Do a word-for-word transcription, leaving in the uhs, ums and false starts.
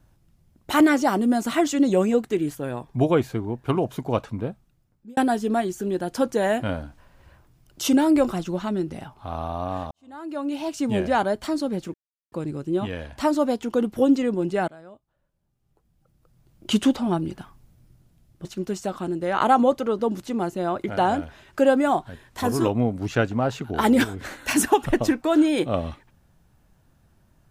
반하지 않으면서 할 수 있는 영역들이 있어요. 뭐가 있어요? 그거? 별로 없을 것 같은데? 미안하지만 있습니다. 첫째, 네. 친환경 가지고 하면 돼요. 아. 친환경이 핵심이 뭔지 예. 알아요? 탄소 배출권이거든요. 예. 탄소 배출권이 본질이 뭔지 알아요? 기초통화입니다. 뭐 지금부터 시작하는데요. 알아 못 들어도 묻지 마세요. 일단. 네. 그러면 아니, 탄소. 저를 너무 무시하지 마시고. 아니요. 탄소 배출권이 어.